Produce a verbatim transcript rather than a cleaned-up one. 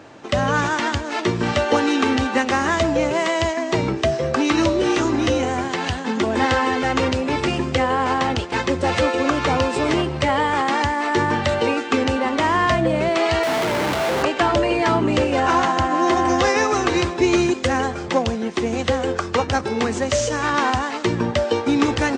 Kwa nini nidanganye? Niliumia. Mbona na mimi nilifika nikakuta tupu nikahuzunika. Vipi nidanganye? Nikaumia umia. Mungu wewe ulipita kwa wenye fedha wakakuwezesha.